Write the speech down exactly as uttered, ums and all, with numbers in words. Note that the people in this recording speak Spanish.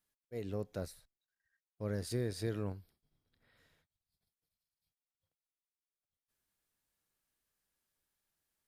pelotas, por así decirlo.